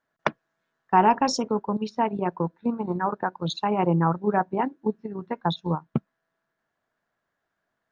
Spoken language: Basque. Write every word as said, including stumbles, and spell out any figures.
Caracaseko komisariako krimenen aurkako sailaren ardurapean utzi dute kasua.